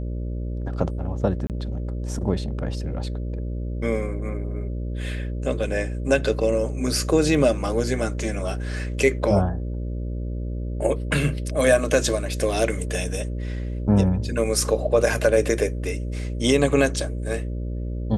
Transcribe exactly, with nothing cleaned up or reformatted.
中で表されてるんじゃないかってすごい心配してるらしくて。うんうんうん。なんかね、なんかこの息子自慢、孫自慢っていうのが結構、はい、親の立場の人はあるみたいで、うん、いやうちの息子ここで働いててって言えなくなっちゃうんだね。